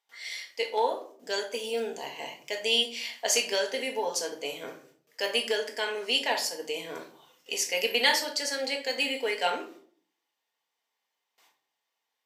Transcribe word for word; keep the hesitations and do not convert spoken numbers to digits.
ਤੇ ਉਹ ਗਲਤ ਹੀ ਹੁੰਦਾ ਹੈ। ਕਦੀ ਅਸੀਂ ਗਲਤ ਵੀ ਬੋਲ ਸਕਦੇ ਹਾਂ, ਕਦੀ ਗਲਤ ਕੰਮ ਵੀ ਕਰ ਸਕਦੇ ਹਾਂ। ਇਸ ਕਰਕੇ ਬਿਨਾਂ ਸੋਚੇ ਸਮਝੇ ਕਦੀ ਵੀ ਕੋਈ ਕੰਮ